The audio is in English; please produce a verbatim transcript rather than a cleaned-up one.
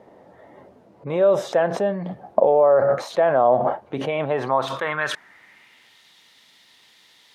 Niels Stenson, or Steno, became his most famous